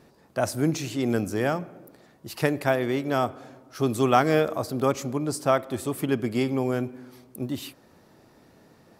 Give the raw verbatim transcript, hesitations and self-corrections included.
Das wünsche ich Ihnen sehr. Ich kenne Kai Wegner schon so lange aus dem Deutschen Bundestag durch so viele Begegnungen und ich